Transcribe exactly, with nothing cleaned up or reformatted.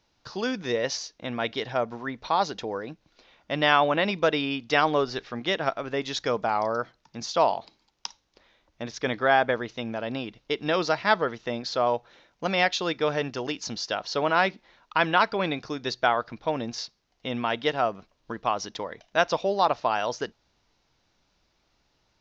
include this in my GitHub repository. And now when anybody downloads it from GitHub, they just go Bower install. And it's going to grab everything that I need. It knows I have everything, so let me actually go ahead and delete some stuff. So when I, I'm not going to include this Bower components in my GitHub repository. That's a whole lot of files that